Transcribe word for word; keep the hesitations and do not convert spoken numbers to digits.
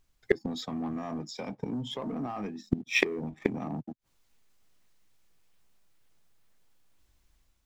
questão salmonal, etcétera, não sobra nada de cheiro no final.